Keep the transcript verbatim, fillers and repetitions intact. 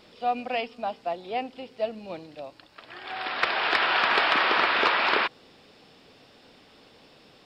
Hombres más valientes del mundo.